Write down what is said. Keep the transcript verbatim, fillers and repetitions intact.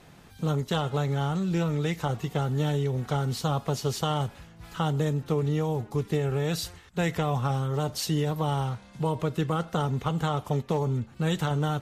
หลังจากรายงานเรื่องเลขาธิการใหญ่องค์การสหประชาชาติท่านแอนโตนิโอกูเตเรสได้กล่าวหารัสเซียว่าบ่ปฏิบัติตามพันธะของตนในฐานะ